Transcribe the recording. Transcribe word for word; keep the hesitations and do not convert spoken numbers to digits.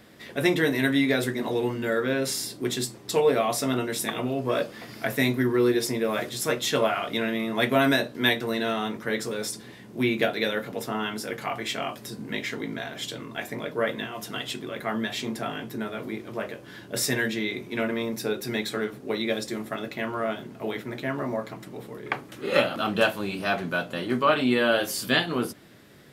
I think during the interview you guys were getting a little nervous, which is totally awesome and understandable, but I think we really just need to like just like chill out, you know what I mean? Like when I met Magdalena on Craigslist, we got together a couple times at a coffee shop to make sure we meshed, and I think like right now tonight should be like our meshing time to know that we have like a, a synergy, you know what I mean, to, to make sort of what you guys do in front of the camera and away from the camera more comfortable for you. Yeah, I'm definitely happy about that. Your buddy uh, Sven was